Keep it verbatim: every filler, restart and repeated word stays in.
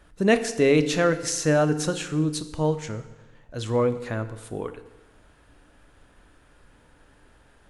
The next day, Cherokee sailed such route sepulture as Roaring Camp afforded.